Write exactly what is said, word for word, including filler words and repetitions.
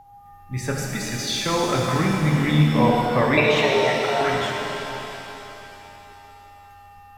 The subspecies show a great degree of variation in coloration.